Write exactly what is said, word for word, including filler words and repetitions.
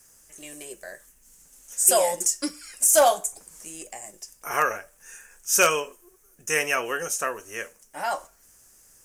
new neighbor. Sold. Sold. The end. All right. So, Danielle, we're going to start with you. Oh.